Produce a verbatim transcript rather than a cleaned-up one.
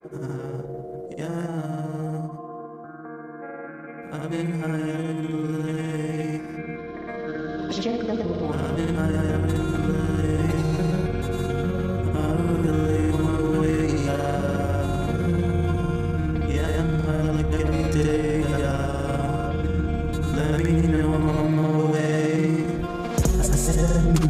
Uh, yeah, I've been high and late. I've been high and late. I don't really wanna wake up. Yeah, I'm high like every day. Yeah. Let me know I'm on my way. I said